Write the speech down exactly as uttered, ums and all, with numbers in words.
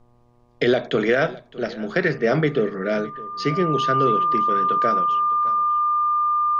En la actualidad, las mujeres de ámbito rural siguen usando dos tipos de tocados.